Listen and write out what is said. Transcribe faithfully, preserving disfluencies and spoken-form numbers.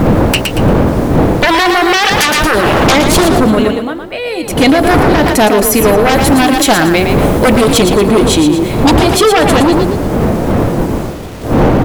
Achiel kuom olemo mamit kendo kaka laktar osiro wach mar chame odiochieng' kodiochieng' nikech iwacho ni